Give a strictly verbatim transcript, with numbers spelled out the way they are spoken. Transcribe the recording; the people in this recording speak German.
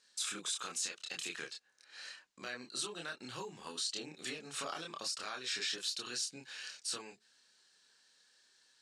Flugskonzept entwickelt. Beim sogenannten Home-Hosting werden vor allem australische Schiffstouristen zum